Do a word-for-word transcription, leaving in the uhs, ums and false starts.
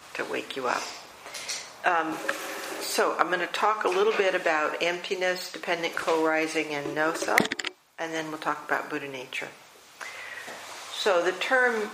to wake you up. Um, so I'm going to talk a little bit about emptiness, dependent co-rising, and no-self, and then we'll talk about Buddha nature. So the term